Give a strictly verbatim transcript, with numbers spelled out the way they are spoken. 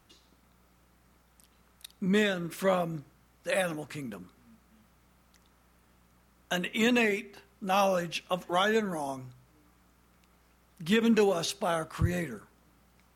men from the animal kingdom. An innate knowledge of right and wrong given to us by our Creator.